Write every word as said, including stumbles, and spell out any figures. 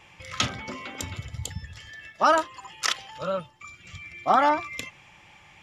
വാടാ വാടാ